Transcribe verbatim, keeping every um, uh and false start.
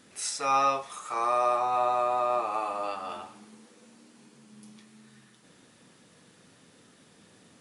צווחת